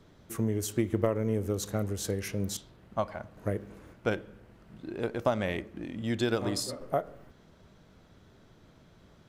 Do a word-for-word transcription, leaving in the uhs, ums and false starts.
For me to speak about any of those conversations. Okay. Right. But if I may, you did at least... Uh, I,